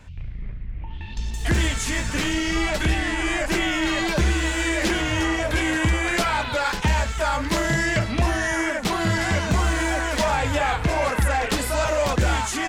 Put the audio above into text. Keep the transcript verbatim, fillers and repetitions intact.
Тричи, три, три, три, три, три, правда, это мы, мы, мы, мы, твоя порция кислорода. Тричи,